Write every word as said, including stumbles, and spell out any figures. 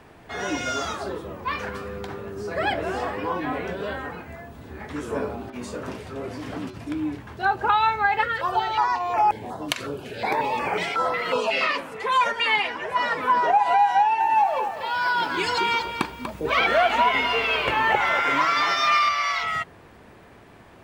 Go, Carm, right behind you. Yes, Carmen! You in? Yes!